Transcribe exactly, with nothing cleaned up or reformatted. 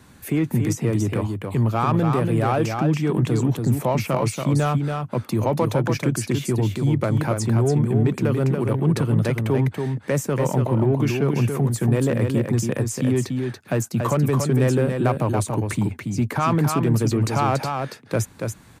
fehlten bisher jedoch. Im Rahmen der Realstudie untersuchten Forscher aus China, ob die robotergestützte Chirurgie beim Karzinom im mittleren oder unteren Rektum bessere onkologische und funktionelle Ergebnisse erzielt als die konventionelle Laparoskopie. Sie kamen zu dem Resultat, dass